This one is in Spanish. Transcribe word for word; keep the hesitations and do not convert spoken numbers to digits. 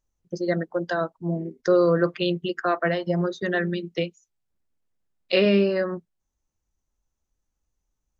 Pues ella me contaba como todo lo que implicaba para ella emocionalmente, eh,